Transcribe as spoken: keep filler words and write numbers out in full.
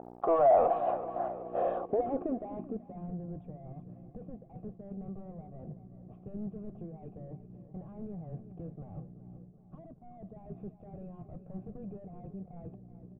Gross. Welcome back to Sounds of the Trail. This is episode number eleven, Sins of a Tree Hiker, and I'm your host, Gizmo. I'd apologize for starting off a perfectly good hiking park